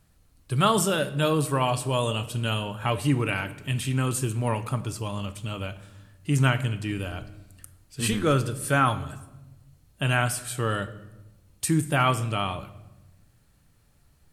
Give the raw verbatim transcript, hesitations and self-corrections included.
Demelza knows Ross well enough to know how he would act, and she knows his moral compass well enough to know that he's not going to do that. So mm-hmm. she goes to Falmouth and asks for two thousand dollars.